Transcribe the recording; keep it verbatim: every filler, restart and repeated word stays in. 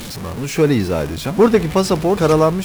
Bunu şöyle izah edeceğim. Buradaki pasaport karalanmış